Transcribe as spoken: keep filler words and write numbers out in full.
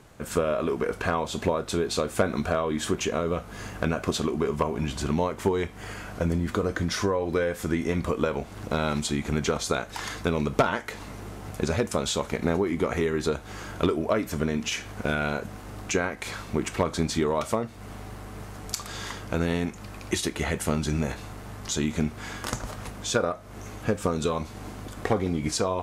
If, uh, a little bit of power supplied to it, so phantom power, you switch it over and that puts a little bit of voltage into the mic for you, and then you've got a control there for the input level, um, so you can adjust that. Then on the back is a headphone socket. Now what you got here is a, a little eighth of an inch uh, jack which plugs into your iPhone, and then you stick your headphones in there, so you can set up headphones on, plug in your guitar,